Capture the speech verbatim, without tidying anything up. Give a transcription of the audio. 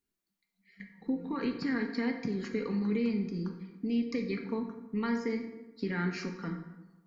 kuko icyaha cyatijwe umurindi n'itegeko maze kiranshuka